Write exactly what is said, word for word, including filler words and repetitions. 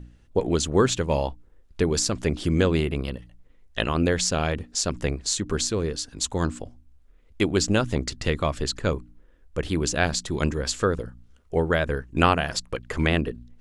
What was worst of all, there was something humiliating in it, and on their side, something supercilious and scornful. It was nothing to take off his coat, but he was asked to undress further, or rather, not asked but commanded,